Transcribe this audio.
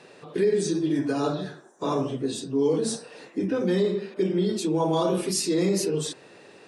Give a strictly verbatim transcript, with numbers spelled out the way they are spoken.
previsibilidade para os investidores e também permite uma maior eficiência no